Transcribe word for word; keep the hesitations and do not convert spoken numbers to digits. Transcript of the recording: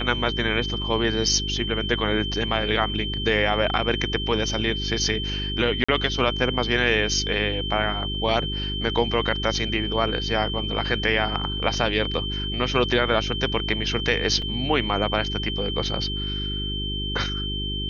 ganan más dinero en estos hobbies es simplemente con el tema del gambling, de a ver, a ver qué te puede salir. Sí, sí. Lo- yo lo que suelo hacer más bien es, eh, para jugar, me compro cartas individuales ya cuando la gente ya las ha abierto. No suelo tirar de la suerte porque mi suerte es muy mala para este tipo de cosas.